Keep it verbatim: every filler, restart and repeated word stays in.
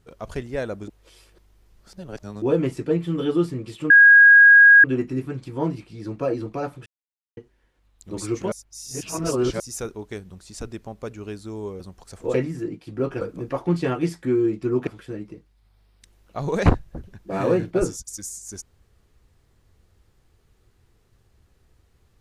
Après, l'I A, elle a besoin. Ouais, mais c'est pas une question de réseau, c'est une question de les téléphones qu'ils vendent, ils ont pas, ils ont pas la fonction. Donc, donc je si pense. Si, si, si, si ça, ok, donc si ça dépend pas du réseau, euh, pour que ça fonctionne. Et qui bloque la... ouais, mais par contre, il y a un risque qu'ils te loquent la fonctionnalité. Ah ouais. Bah ouais, ils peuvent. Ah, c'est, c'est, c'est...